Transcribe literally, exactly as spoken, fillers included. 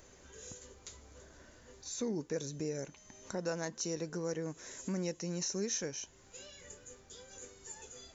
супер сбер когда на теле говорю мне ты не слышишь